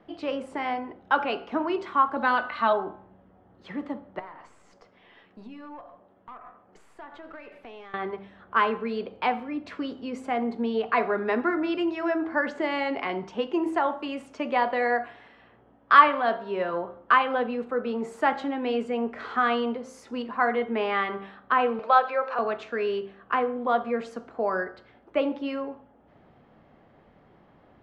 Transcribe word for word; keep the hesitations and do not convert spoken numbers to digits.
Jason, okay, can we talk about how you're the best? You are such a great fan. I read every tweet you send me. I remember meeting you in person and taking selfies together. I love you. I love you for being such an amazing, kind, sweethearted man. I love your poetry. I love your support. Thank you